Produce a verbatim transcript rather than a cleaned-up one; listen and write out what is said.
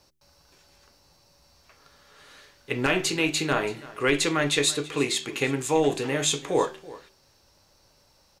In nineteen eighty-nine, Greater Manchester Police became involved in air support